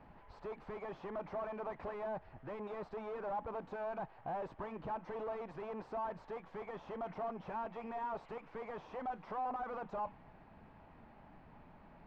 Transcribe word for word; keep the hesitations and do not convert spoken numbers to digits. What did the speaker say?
Stick Figure, Shimmer Trot into the clear. Then Yesteryear, they're up to the turn. Uh, Spring Country leads the inside. Stick Figure, Shimmertron charging now. Stick Figure, Shimmertron over the top.